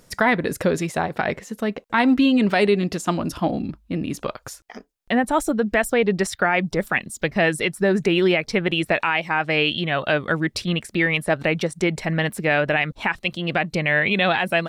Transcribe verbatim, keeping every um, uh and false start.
describe it as cozy sci-fi because it's like I'm being invited into someone's home in these books. And that's also the best way to describe difference because it's those daily activities that I have a, you know, a, a routine experience of that I just did ten minutes ago that I'm half thinking about dinner, you know, as I'm